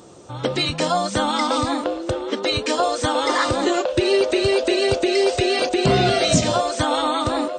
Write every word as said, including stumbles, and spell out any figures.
The beat goes on. The beat goes on. The beat, beat, beat, beat, beat, beat goes on.